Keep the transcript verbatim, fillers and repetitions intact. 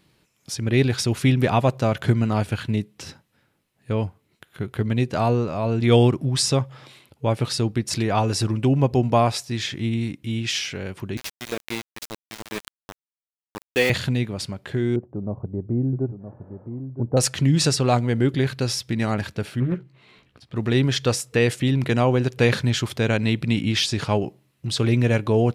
sind wir ehrlich, so Filme wie Avatar können wir einfach nicht, ja, können wir nicht all, all Jahr raus, wo einfach so ein bisschen alles rundum bombastisch ist, äh, von der Technik, was man hört und nachher die Bilder. Und, nachher die Bilder. Und das geniessen so lange wie möglich, das bin ich eigentlich dafür. Das Problem ist, dass der Film, genau weil er technisch auf dieser Ebene ist, sich auch umso länger er geht,